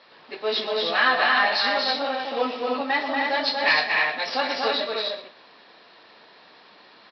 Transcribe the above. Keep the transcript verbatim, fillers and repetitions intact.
Depois de motivada, a Gilda começa a mudar de cara, mas só depois de